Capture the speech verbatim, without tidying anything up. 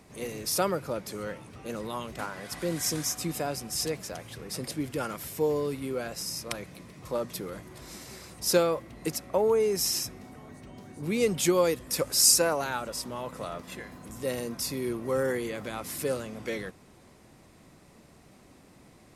a summer club tour in a long time. It's been since two thousand six, actually, since we've done a full U S like club tour. So it's always, we enjoy to sell out a small club sure. than to worry about filling a bigger.